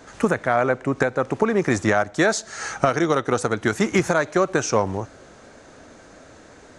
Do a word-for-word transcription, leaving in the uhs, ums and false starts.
του δεκάλεπτου, τέταρτου, πολύ μικρής διάρκειας. Γρήγορα ο καιρός θα βελτιωθεί. Οι Θρακιώτες όμως